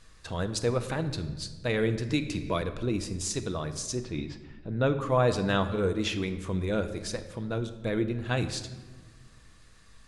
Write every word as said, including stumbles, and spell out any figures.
Times there were phantoms. They are interdicted by the police in civilized cities, and no cries are now heard issuing from the earth except from those buried in haste.